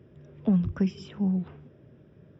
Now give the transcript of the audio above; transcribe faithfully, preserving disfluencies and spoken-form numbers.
он козел.